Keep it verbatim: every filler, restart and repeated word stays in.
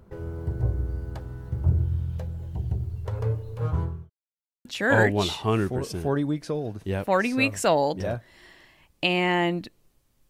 Church. Oh, one hundred percent. forty weeks old. Yeah. forty so, weeks old. Yeah. And